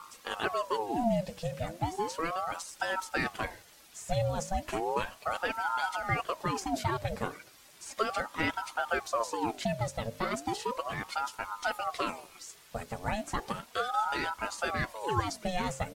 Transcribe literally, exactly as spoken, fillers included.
Everything you need to keep your business running is Step Starter. Seamlessly can work with every major enterprise shopping cart. Starter package methods also your cheapest and fastest shipping options from different carriers, with the rates up to eighty-eight percent of U S P S and